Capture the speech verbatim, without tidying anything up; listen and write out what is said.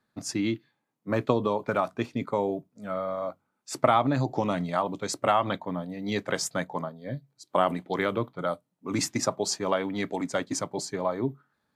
metódou, teda technikou e, správneho konania, alebo to je správne konanie, nie trestné konanie, správny poriadok, teda listy sa posielajú, nie policajti sa posielajú.